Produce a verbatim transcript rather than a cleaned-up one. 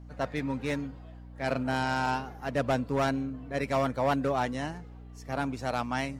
Tapi mungkin karena ada bantuan dari kawan-kawan doanya, sekarang bisa ramai.